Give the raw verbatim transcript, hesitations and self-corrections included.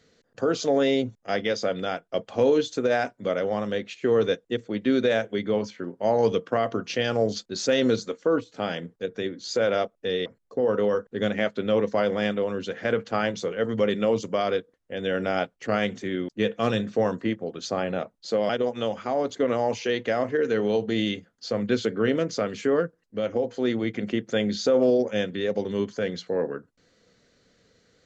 Personally, I guess I'm not opposed to that, but I want to make sure that if we do that, we go through all of the proper channels, the same as the first time that they set up a corridor. They're going to have to notify landowners ahead of time so that everybody knows about it and they're not trying to get uninformed people to sign up. So I don't know how it's going to all shake out here. There will be some disagreements, I'm sure, but hopefully we can keep things civil and be able to move things forward.